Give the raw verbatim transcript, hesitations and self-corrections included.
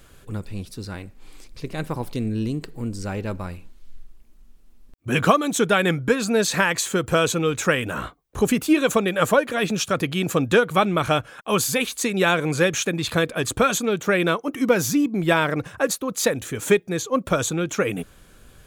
unabhängig zu sein. Klick einfach auf den Link und sei dabei. Willkommen zu deinem Business Hacks für Personal Trainer. Profitiere von den erfolgreichen Strategien von Dirk Wannmacher aus sechzehn Jahren Selbstständigkeit als Personal Trainer und über sieben Jahren als Dozent für Fitness und Personal Training.